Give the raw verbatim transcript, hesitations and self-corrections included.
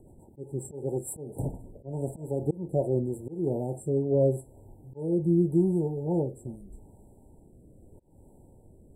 making sure that it's safe. One of the things I didn't cover in this video actually was, where do you do your oil change?